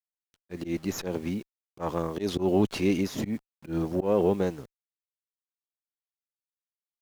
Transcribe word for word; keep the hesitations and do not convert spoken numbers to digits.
Elle est desservie par un réseau routier issu de voies romaines.